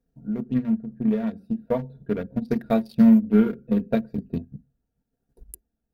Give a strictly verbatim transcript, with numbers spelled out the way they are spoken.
L'opinion populaire est si forte que la consécration de est acceptée.